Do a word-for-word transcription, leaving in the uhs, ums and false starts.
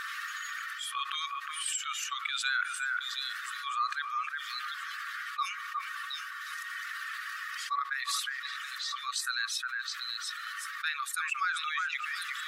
Só tô, se o senhor quiser, quiser, quiser usar a tripulante. Não, não, não. Parabéns, Vossa Excelência. Bem, nós temos mais dois de